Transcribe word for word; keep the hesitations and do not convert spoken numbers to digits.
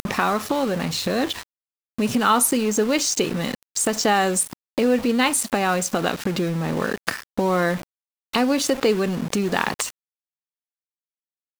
powerful than I should. We can also use a wish statement, such as, it would be nice if I always felt up for doing my work, or I wish that they wouldn't do that.